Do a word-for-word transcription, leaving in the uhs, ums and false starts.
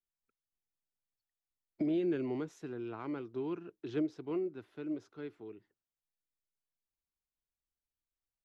مين الممثل اللي عمل دور جيمس بوند في فيلم سكاي فول؟